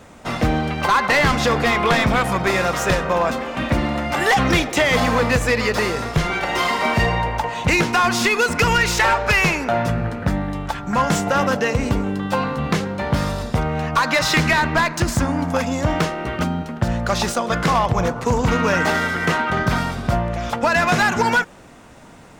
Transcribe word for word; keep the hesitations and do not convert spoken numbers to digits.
I damn sure can't blame her for being upset, boys. Let me tell you what this idiot did. He thought she was going shopping most of the day. I guess she got back too soon for him, cause she saw the car when it pulled away. Whatever that woman